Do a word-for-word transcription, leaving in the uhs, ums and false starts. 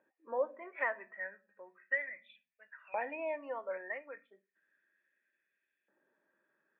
Most inhabitants spoke Finnish, with hardly any other languages.